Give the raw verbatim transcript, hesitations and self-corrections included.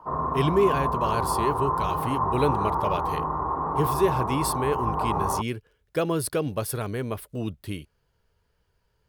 علمی اعتبار سے وہ کافی بلند مرتبہ تھے۔ حفظ حدیث میں ان کی نظیر کم از کم بصرہ میں مفقود تھی۔